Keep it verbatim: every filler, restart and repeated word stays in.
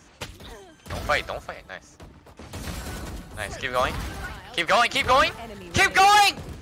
Don't fight, don't fight. Nice. Nice, keep going. Keep going, keep going! Keep going!